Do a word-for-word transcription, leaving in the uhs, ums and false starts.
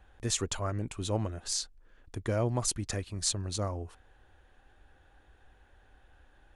This retirement was ominous. The girl must be taking some resolve.